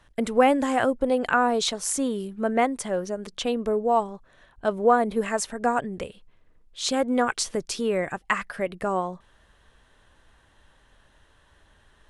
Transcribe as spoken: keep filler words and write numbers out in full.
And when thy opening eyes shall see mementos on the chamber wall of one who has forgotten thee, shed not the tear of acrid gall.